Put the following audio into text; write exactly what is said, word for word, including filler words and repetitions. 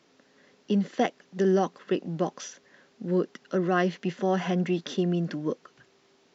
in fact the log red box would arrive before Henry came in to work